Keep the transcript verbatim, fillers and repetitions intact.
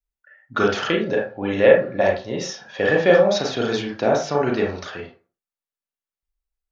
Gottfried Wilhelm Leibniz fait référence à ce résultat sans le démontrer.